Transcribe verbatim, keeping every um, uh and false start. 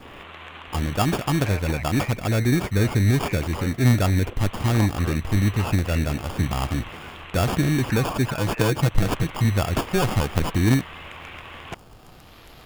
Eine ganz andere Relevanz hat allerdings, welche Muster sich im Umgang mit Parteien an den politischen Rändern offenbaren. Das nämlich lässt sich aus deutscher Perspektive als Vorfall verstehen,